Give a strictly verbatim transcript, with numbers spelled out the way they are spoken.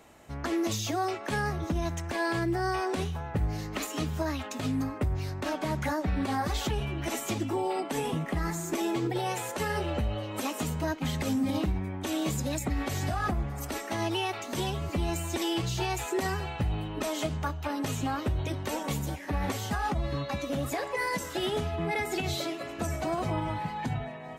Она щелкает каналы, разливает вино по бокалам наши, красит губы красным блеском. Дядя с бабушкой неизвестно что. Сколько лет ей, если честно, даже папа не знает, и пусть и хорошо. Отведет нас и разрешит по Богу.